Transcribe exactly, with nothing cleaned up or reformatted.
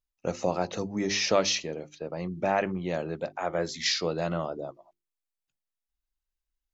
رفاقت‌ها بوی شاش گرفته و این برمیگرده به عوضی شدن آدم‌ها.